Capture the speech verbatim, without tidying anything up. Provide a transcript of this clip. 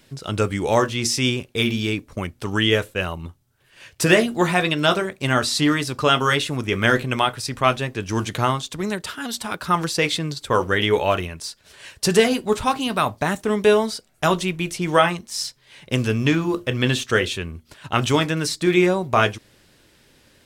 on W R G C eighty-eight point three F M. Today, we're having another in our series of collaboration with the American Democracy Project at Georgia College to bring their Times Talk conversations to our radio audience. Today, we're talking about bathroom bills, L G B T rights, and the new administration. I'm joined in the studio by